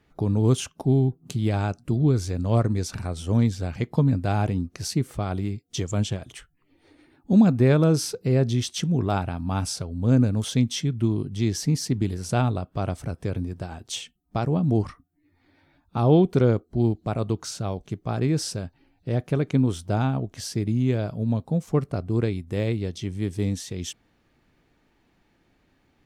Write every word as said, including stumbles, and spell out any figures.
conosco que há duas enormes razões a recomendarem que se fale de Evangelho. Uma delas é a de estimular a massa humana no sentido de sensibilizá-la para a fraternidade, para o amor. A outra, por paradoxal que pareça, é aquela que nos dá o que seria uma confortadora ideia de vivência espiritual.